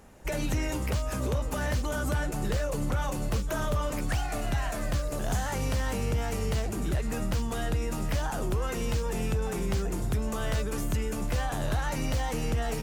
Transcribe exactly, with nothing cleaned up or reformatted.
Картинка, хлопает глазами, лево-право, потолок. Ай-яй-яй-яй, ягода малинка. Ой-ой-ой-ой, ты моя грустинка. Ай-яй-яй.